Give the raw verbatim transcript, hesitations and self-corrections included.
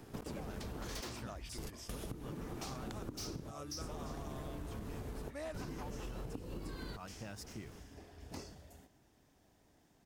Podcast Q.